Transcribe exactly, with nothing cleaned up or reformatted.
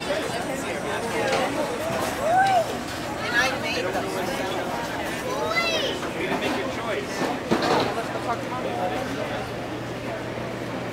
And I made them. You didn't make your choice.